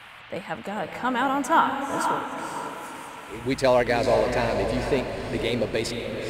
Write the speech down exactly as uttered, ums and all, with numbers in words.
They have got to come out on top this week. We tell our guys all the time, if you think the game of baseball